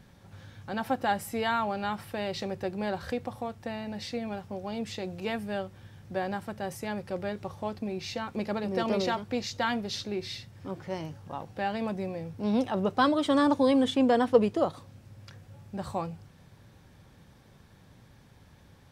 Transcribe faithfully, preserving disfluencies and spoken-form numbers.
ענף התעשייה הוא ענף שמתגמל הכי פחות נשים. אנחנו רואים שגבר בענף התעשייה מקבל פחות מאישה, מקבל יותר מאישה פי שתיים ושליש. אוקיי, וואו. פערים מדהימים. אבל בפעם הראשונה אנחנו רואים נשים בענף הביטוח. נכון.